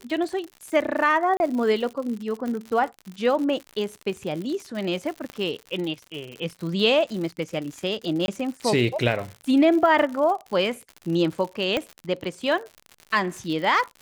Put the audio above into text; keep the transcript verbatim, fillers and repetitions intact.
yo no soy cerrada del modelo cognitivo-conductual, yo me especializo en ese porque en es, eh, estudié y me especialicé en ese enfoque. Sí, claro. Sin embargo, pues mi enfoque es depresión, ansiedad